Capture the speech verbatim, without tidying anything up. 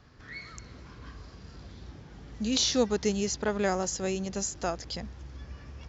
еще бы ты не исправляла свои недостатки